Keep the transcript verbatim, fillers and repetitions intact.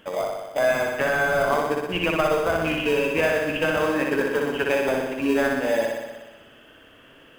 هەڵگرتنی گەمبارۆکانیش دیارە پیشانەوە نێ کە لەسەر موشەکانی بالستیک ئێران